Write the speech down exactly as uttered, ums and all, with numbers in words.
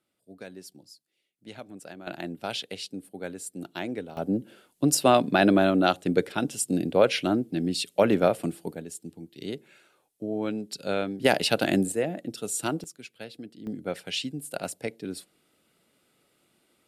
Frugalismus. Wir haben uns einmal einen waschechten Frugalisten eingeladen, und zwar meiner Meinung nach den bekanntesten in Deutschland, nämlich Oliver von frugalisten punkt de. Und ähm, ja, ich hatte ein sehr interessantes Gespräch mit ihm über verschiedenste Aspekte des